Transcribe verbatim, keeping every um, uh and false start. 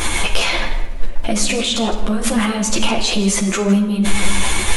I stretched out both our hands to catch his and draw him in.